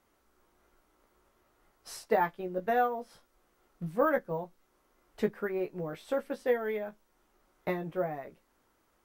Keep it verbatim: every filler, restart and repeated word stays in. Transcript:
stacking the bells vertical to create more surface area and drag.